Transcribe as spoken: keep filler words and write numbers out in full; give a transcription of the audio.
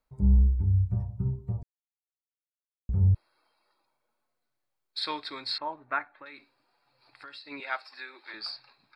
So to install the backplate, first thing you have to do is